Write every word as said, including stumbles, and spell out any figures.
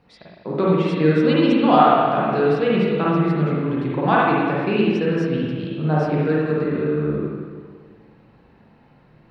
Все. У тому числі рослинність, ну а там, де рослинність, то там, звісно ж, будуть і комахи, і птахи, і все на світі. У нас є приклади